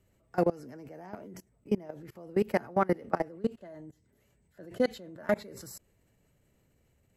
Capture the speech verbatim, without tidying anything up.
I wasn't going to get out, and you know, before the weekend. I wanted it by the weekend for the kitchen, but actually it's a